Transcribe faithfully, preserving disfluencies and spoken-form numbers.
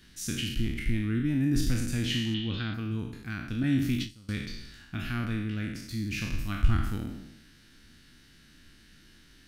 such as P H P and Ruby. And in this presentation, we will have a look at the main features of it and how they relate to the Shopify platform.